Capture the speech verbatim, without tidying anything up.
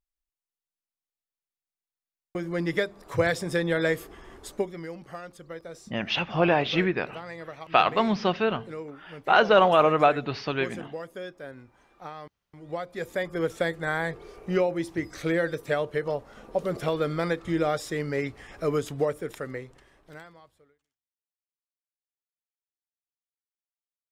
When you get questions in your life, spoke to my own parents about this. امشب حال عجیبی دارم. فردا مسافرم. بعضی‌ها قراره بعد دو سال ببینم. What do you think they would think now? You always be clear to tell people. Up until the minute you last seen me, it was worth it for me, and I'm absolutely.